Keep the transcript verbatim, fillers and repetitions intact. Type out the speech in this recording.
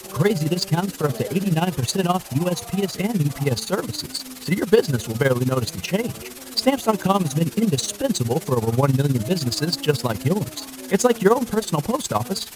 Crazy discounts for up to eighty-nine percent off U S P S and U P S services, so your business will barely notice the change. Stamps dot com has been indispensable for over one million businesses just like yours. It's like your own personal post office,